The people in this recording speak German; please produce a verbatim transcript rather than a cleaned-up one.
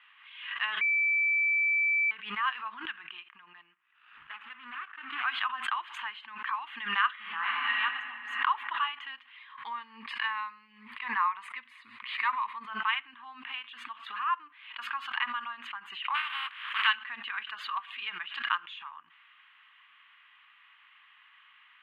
Äh, Webinar über Hundebegegnungen. Das Webinar könnt ihr euch auch als Aufzeichnung kaufen im Nachhinein. Wir haben das noch ein bisschen aufbereitet und ähm, genau, das gibt es, ich glaube, auf unseren beiden Homepages noch zu haben. Das kostet einmal neunundzwanzig Euro und dann könnt ihr euch das so oft wie ihr möchtet anschauen.